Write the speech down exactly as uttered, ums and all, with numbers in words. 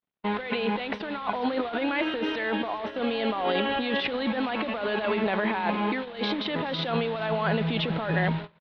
Brady, thanks for not only loving my sister, but also me and Molly. You've truly been like a brother that we've never had. Your relationship has shown me what I want in a future partner.